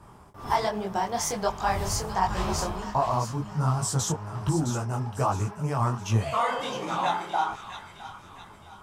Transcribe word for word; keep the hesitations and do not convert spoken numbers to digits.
Alam niyo ba na si Doc Carlos yung tatay ni Zoe? Aabot na sa sukdulan ng galit ni R J.